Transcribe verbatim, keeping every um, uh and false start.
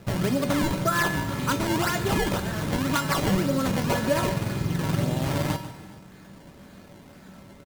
Udah mau ketemu bang, anterin gua aja. Bang kamu udah mau nonton aja.